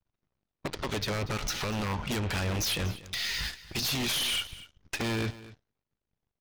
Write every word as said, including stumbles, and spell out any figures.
Odpowiedziała bardzo wolno, jąkając się. Widzisz, ty